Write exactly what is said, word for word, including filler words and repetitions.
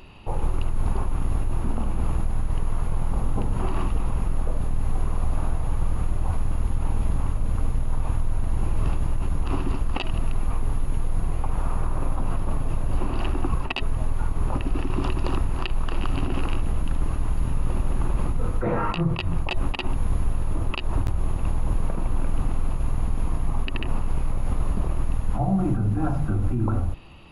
Only the best of feeling.